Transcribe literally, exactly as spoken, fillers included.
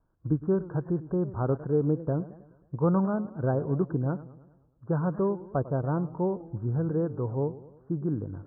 ᱵᱤᱪᱟᱹᱨ ᱠᱷᱟᱹᱛᱤᱨ ᱛᱮ ᱵᱷᱟᱨᱚᱛ ᱨᱮ ᱢᱤᱫᱴᱟᱝ ᱜᱚᱱᱚᱝᱟᱱ ᱨᱟᱭ ᱩᱰᱩᱠᱮᱱᱟ ᱡᱟᱦᱟᱸ ᱫᱚ ᱯᱟᱪᱟᱨᱟᱱ ᱠᱚ ᱡᱤᱦᱟᱹᱞ ᱨᱮ ᱫᱚᱦᱚ ᱥᱤᱜᱤᱞ ᱞᱮᱱᱟ।